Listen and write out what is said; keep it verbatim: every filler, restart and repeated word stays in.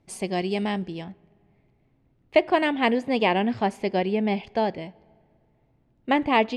خواستگاری من بیان. فکر کنم هنوز نگران خواستگاری مهرداده. من ترجیح